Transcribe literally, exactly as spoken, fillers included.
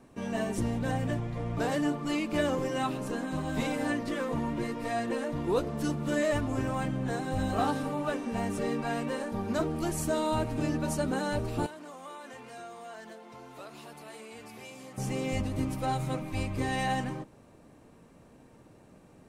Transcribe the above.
لا زمانة ما للضيقة والأحزان فيها الجو مكانه وقت الضيم والونة راح ولا زمانة نبض الساعات والبسمات حانوا على الأوانة فرحة عيد فيه تزيد وتتفاخر في كيانه.